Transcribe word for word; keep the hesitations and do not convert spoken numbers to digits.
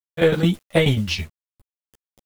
early age.